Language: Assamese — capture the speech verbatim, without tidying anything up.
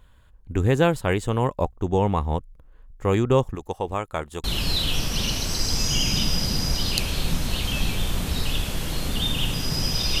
দুহেজাৰ চাৰি চনৰ অক্টোবৰ মাহত ত্ৰয়োদশ লোকসভাৰ কাৰ্যকাল